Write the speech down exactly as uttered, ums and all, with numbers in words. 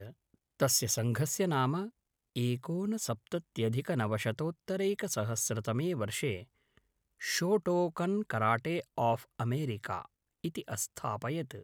तस्य सङ्घस्य नाम एकोनसप्तत्यधिकनवशतोत्तरैकसहस्रतमे वर्षे शोटोकन् कराटे आफ् अमेरिका इति अस्थापयत्।